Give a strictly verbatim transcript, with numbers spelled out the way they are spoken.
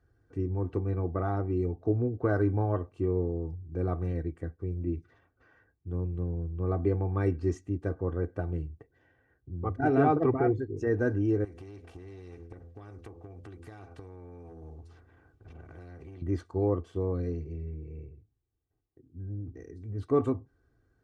molto meno bravi o comunque a rimorchio dell'America, quindi non non non l'abbiamo mai gestita correttamente. Ma più che Dall'altra altro parte penso c'è da dire che che per quanto complicato, ehm, il discorso e e mhmm, ehm, il discorso